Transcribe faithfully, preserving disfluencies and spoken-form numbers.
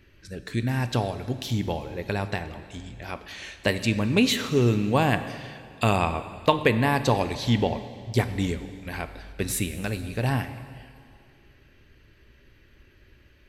คือหน้าจอหรือพวกคีย์บอร์ดอะไรก็แล้วแต่เหล่านี้นะครับแต่จริงๆมันไม่เชิงว่าต้องเป็นหน้าจอหรือคีย์บอร์ดอย่างเดียวนะครับเป็นเสียงอะไรอย่างนี้ก็ได้